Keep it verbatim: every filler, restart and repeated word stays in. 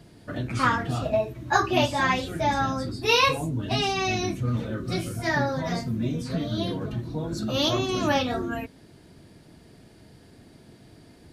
Pouches. Okay, guys, so this is the soda thing right over.